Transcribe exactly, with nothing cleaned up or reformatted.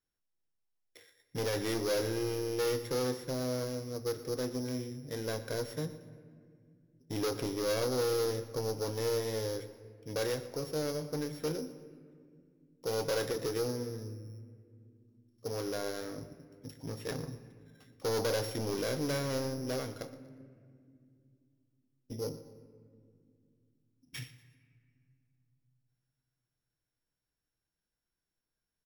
Mira, yo igual he hecho esa apertura aquí en, el- en la casa y lo que yo hago es como poner varias cosas abajo en el suelo, como para que te dé un, como la, ¿cómo se llama? Como para simular la, la banca. Y bueno,